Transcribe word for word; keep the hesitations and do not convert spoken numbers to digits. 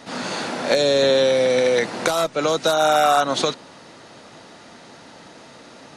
Eh, cada pelota a nosotros